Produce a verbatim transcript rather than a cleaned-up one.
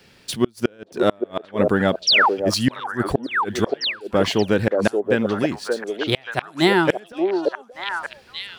was that uh, I want to bring up is you recorded a Dry Bar special that had not been released. Yeah, it's out now. It's out now.